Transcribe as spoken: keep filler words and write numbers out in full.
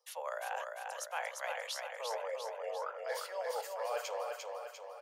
for uh, aspiring writers. I feel fraudulent.